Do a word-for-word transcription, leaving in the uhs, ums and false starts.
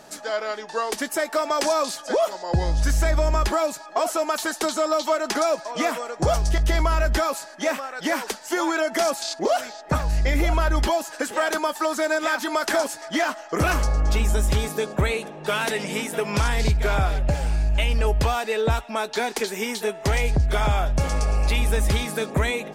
To take all my woes, all my woes. To save all my bros, also my sisters all over the globe. All yeah, the globe. Came out a ghost, yeah, yeah, filled with a ghost. Uh, and he might do both, spreading my flows and enlarging my coast. Yeah, Jesus, he's the great God and he's the mighty God. Ain't nobody like my God, cause he's the great God. Jesus, he's the great